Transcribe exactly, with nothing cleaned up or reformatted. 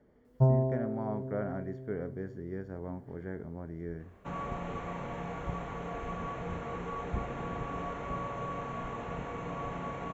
Significant amount of plants are displayed at base the ears of one project above the ear.